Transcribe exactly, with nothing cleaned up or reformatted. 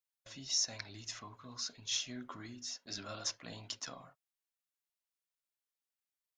Duffy sang lead vocals and sheer great, as well as playing guitar.